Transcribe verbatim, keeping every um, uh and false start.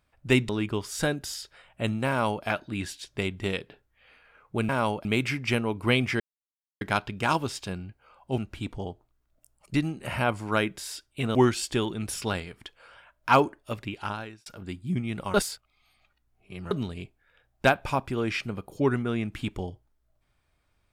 They made legal sense, and now at least they did. When now Major General Granger got to Galveston, own people didn't have rights and were still enslaved, out of the eyes of the Union Army. Suddenly, that population of a quarter million people